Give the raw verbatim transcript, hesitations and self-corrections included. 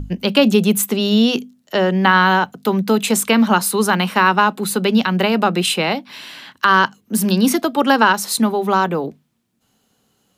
Jaké dědictví na tomto Českém hlasu zanechává působení Andreje Babiše a změní se to podle vás s novou vládou?